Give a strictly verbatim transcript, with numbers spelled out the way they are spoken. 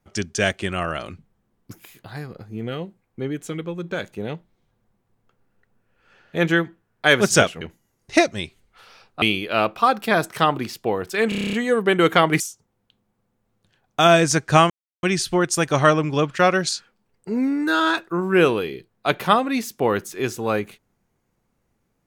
deck in our own. I, you know, maybe it's time to build a deck, you know? Andrew, I have a What's suggestion. Up? Hit me. Me, uh, podcast comedy sports. Andrew, have you ever been to a comedy? Uh, is a comedy sports like a Harlem Globetrotters? Not really. A comedy sports is like